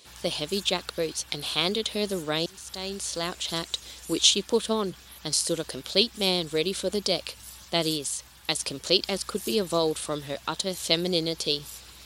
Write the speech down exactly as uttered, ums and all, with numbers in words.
the heavy jackboots and handed her the rain-stained slouch hat, which she put on, and stood a complete man ready for the deck, that is, as complete as could be evolved from her utter femininity.